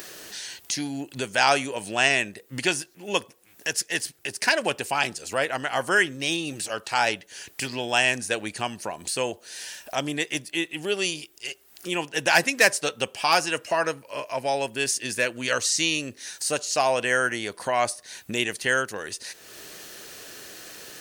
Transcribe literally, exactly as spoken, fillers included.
to the value of land. Because, look, it's it's it's kind of what defines us, right? I mean, our very names are tied to the lands that we come from. So, I mean, it it, it really... It, You know, I think that's the, the positive part of of all of this, is that we are seeing such solidarity across Native territories.